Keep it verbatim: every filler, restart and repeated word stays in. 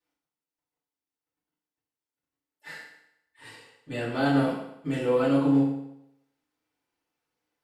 Mi hermano me lo ganó como